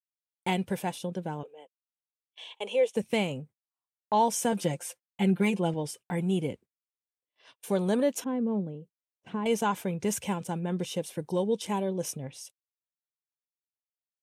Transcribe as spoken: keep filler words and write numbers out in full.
and professional development. And here's the thing, all subjects and grade levels are needed. For a limited time only, T I E is offering discounts on memberships for Global Chatter listeners.